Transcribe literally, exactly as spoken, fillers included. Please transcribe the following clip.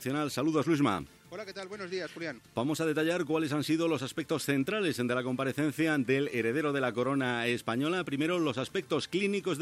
Saludos, Luisma. Hola, ¿qué tal? Buenos días, Julián. Vamos a detallar cuáles han sido los aspectos centrales de la comparecencia del heredero de la corona española. Primero, los aspectos clínicos de